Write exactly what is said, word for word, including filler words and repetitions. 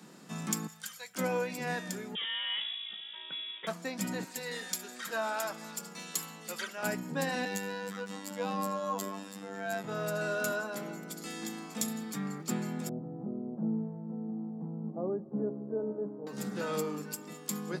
They're growing everywhere. I think this is the start of a nightmare that'll go on forever. I was just a little stone